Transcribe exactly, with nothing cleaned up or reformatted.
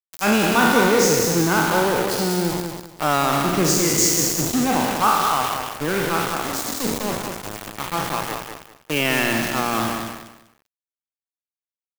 I mean, my thing is, is do not lower it too, uh, because it's, it's, if you have a hot topic, very hot topic, it's a hot topic, and, um,